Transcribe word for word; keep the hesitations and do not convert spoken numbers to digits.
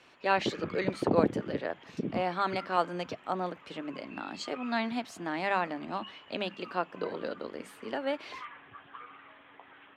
yaşlılık, ölüm sigortaları, e, hamile kaldığındaki analık primi denilen şey, bunların hepsinden yararlanıyor. Emeklilik hakkı da oluyor dolayısıyla ve